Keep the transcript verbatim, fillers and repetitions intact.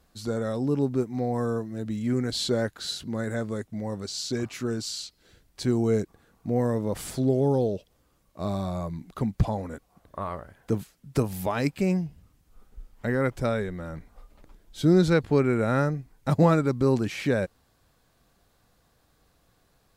that are a little bit more maybe unisex, might have like more of a citrus to it, more of a floral um, component. All right. The the Viking, I got to tell you, man, as soon as I put it on, I wanted to build a shed.